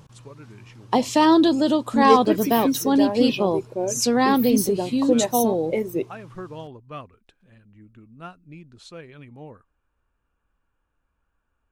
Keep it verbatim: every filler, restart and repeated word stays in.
I found a little crowd of about twenty people surrounding the huge hole. I have heard all about it, and you do not need to say any more.